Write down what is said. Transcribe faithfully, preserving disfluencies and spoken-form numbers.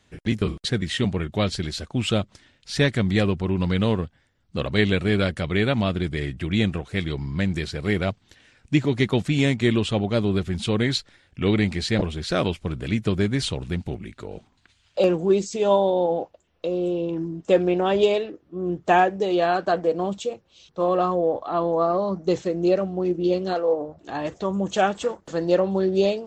El delito de sedición por el cual se les acusa se ha cambiado por uno menor. Dorabel Herrera Cabrera, madre de Yurien Rogelio Méndez Herrera, dijo que confía en que los abogados defensores logren que sean procesados por el delito de desorden público. El juicio eh, terminó ayer tarde, ya tarde-noche. Todos los abogados defendieron muy bien a, los, a estos muchachos, defendieron muy bien.